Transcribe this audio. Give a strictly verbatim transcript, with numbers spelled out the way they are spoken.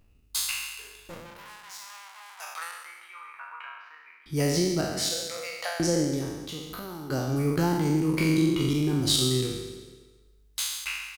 Yazimba essomero e Tanzania kyokka nga mu Uganda emiruka egimu tegirina masomero.